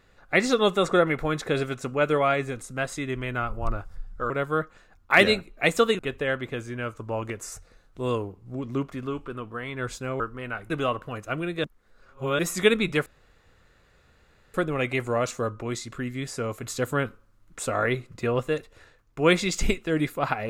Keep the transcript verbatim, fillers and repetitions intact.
I just don't know if they'll score that many points because if it's weather-wise, it's messy, they may not want to or whatever. I yeah. think I still think get there because you know if the ball gets a little loop-de-loop in the rain or snow, or it may not. It'll be a lot of points. I'm gonna get. Well, this is gonna be different than what I gave Raj for our Boise preview. So if it's different, sorry, deal with it. Boise State thirty-five.